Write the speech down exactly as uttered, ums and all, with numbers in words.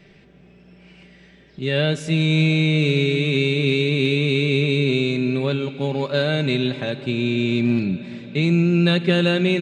ياسين والقرآن الحكيم إنك لمن